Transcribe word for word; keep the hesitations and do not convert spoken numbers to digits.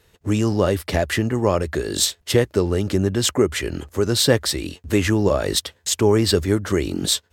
Real-life captioned eroticas. Check the link in the description for the sexy, visualized stories of your dreams.